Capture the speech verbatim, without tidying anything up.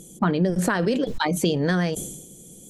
ขอนิดนึงสายวิทย์หรือสายศิลป์อะไร